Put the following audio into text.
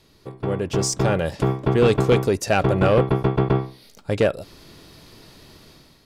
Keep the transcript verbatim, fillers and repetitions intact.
were to just kind of really quickly tap a note, I get